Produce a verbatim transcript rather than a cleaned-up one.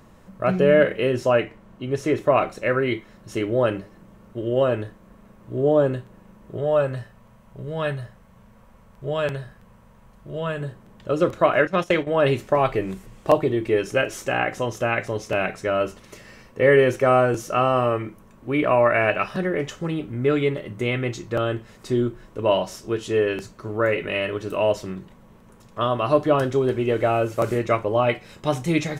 Right mm-hmm. there is like, you can see its procs. Every, let's see, one, one, one, one, one, one, one. Those are proc. Every time I say one, he's procking. Pokeduke is. That's stacks on stacks on stacks, guys. There it is, guys. Um, we are at one hundred twenty million damage done to the boss, which is great, man, which is awesome. Um, I hope y'all enjoyed the video, guys. If I did, drop a like. Positivity Tracks.